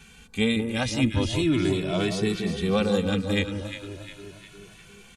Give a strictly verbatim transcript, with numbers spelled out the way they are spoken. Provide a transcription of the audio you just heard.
que hace imposible a veces llevar adelante